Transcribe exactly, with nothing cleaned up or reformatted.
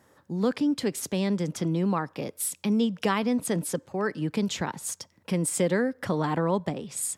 Looking to expand into new markets and need guidance and support you can trust? Consider Collateral Base.